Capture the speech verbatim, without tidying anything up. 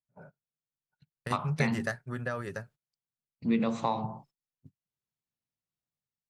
Cái họ tên gì căn ta, Windows gì ta? Windows Phone.